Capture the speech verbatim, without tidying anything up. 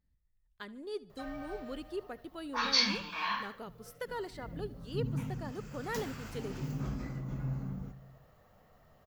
అన్నీ దుమ్ము, మురికి పట్టిపోయి ఉన్నాయని నాకు ఆ పుస్తకాల షాప్లో ఏ పుస్తకాలు కొనాలనిపించలేదు.